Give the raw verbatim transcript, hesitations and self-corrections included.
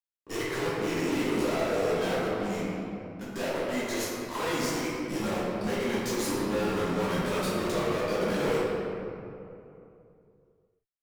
It could be that he was out there, and that would be, that would be just crazy, you know, making it to Super Bowl and one and done. So we'll talk about that in a minute.